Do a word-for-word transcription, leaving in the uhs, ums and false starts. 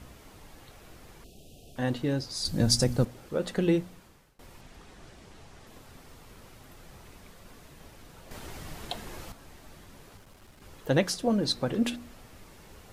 And here's yeah, stacked up vertically. The next one is quite interesting.